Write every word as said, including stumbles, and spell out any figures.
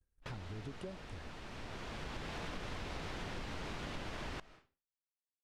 How did it get there?